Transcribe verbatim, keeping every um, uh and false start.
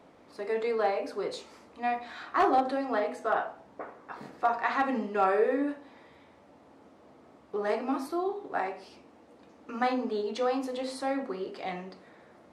So I gotta do legs, which, you know, I love doing legs, but fuck, I have no leg muscle. Like, my knee joints are just so weak, and